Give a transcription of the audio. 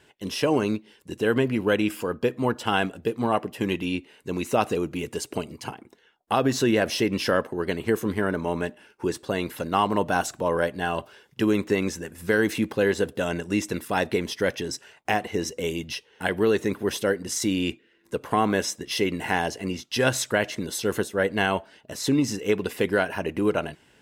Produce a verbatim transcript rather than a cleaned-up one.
and showing that they're maybe ready for a bit more time, a bit more opportunity than we thought they would be at this point in time. Obviously, you have Shaedon Sharpe, who we're going to hear from here in a moment, who is playing phenomenal basketball right now, doing things that very few players have done, at least in five-game stretches at his age. I really think we're starting to see the promise that Shaedon has, and he's just scratching the surface right now. As soon as he's able to figure out how to do it on a